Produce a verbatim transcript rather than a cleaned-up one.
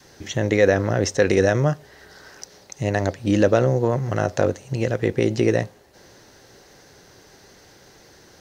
description ටික දැම්මා විස්තර ටික දැම්මා. එහෙනම් අපි ගිහිල්ලා බලමු මොනවද තව තියෙන්නේ කියලා අපේ page එකේ දැන්.